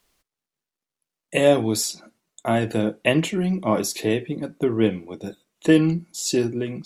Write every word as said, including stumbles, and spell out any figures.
Air was either entering or escaping at the rim with a thin, sizzling